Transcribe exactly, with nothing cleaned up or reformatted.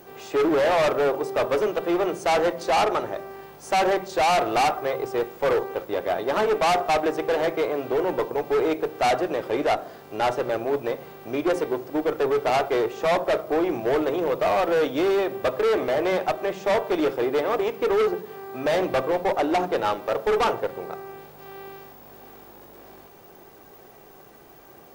शेरू है और उसका वजन तकरीबन साढ़े चार मन है। साढ़े चार लाख में इसे फरोख्त कर दिया गया। यहाँ ये बात काबिल जिक्र है कि इन दोनों बकरों को एक ताजिर ने खरीदा। नासिर महमूद ने मीडिया से गुफ्तगू करते हुए कहा कि शौक का कोई मोल नहीं होता और ये बकरे मैंने अपने शौक के लिए खरीदे हैं और ईद के रोज मैं इन बकरों को अल्लाह के नाम पर कुर्बान कर दूंगा।